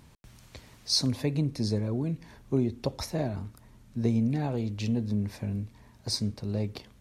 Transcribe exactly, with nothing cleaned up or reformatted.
Ṣṣenf-agi n tezrawin ur yeṭṭuqqet ara, d ayen-a aɣ-yeǧǧen ad nefren asentel-agi.